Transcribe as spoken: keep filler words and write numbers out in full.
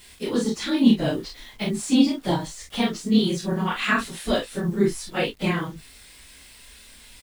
It was a tiny boat, and seated thus, Kemp's knees were not half a foot from Ruth's white gown.